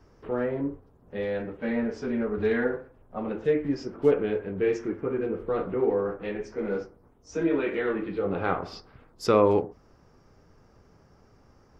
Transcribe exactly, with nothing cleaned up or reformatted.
frame, and the fan is sitting over there. I'm going to take this equipment and basically put it in the front door, and it's going to simulate air leakage on the house. So